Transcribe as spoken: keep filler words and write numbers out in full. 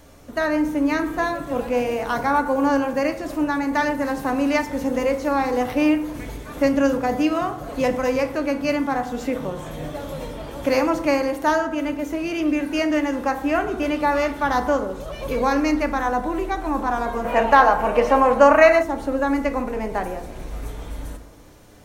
De enseñanza porque acaba con uno de los derechos fundamentales de las familias, que es el derecho a elegir centro educativo y el proyecto que quieren para sus hijos. Creemos que el Estado tiene que seguir invirtiendo en educación y tiene que haber para todos, igualmente para la pública como para la concertada, porque somos dos redes absolutamente complementarias.